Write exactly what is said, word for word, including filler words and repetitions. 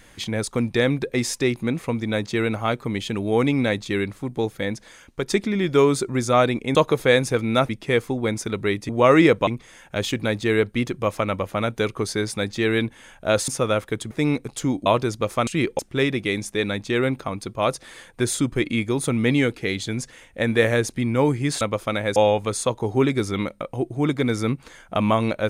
has condemned a statement from the Nigerian High Commission warning Nigerian football fans, particularly those residing in soccer fans, have not to be careful when celebrating. Worry about uh, should Nigeria beat Bafana Bafana. Derko says Nigerian uh, South Africa to thing to out as Bafana played against their Nigerian counterparts, the Super Eagles, on many occasions, and there has been no history Bafana has of uh, soccer hooliganism, uh, hooliganism among uh,